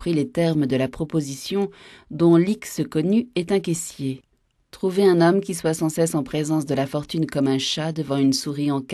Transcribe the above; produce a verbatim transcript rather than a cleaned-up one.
prit les termes de la proposition dont l'X connu est un caissier. Trouver un homme qui soit sans cesse en présence de la fortune comme un chat devant une souris en